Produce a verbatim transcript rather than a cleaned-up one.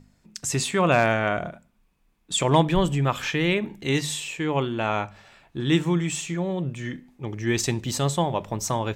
c'est sur, la, sur l'ambiance du marché et sur la, l'évolution du, donc du S and P cinq cents, on va prendre ça en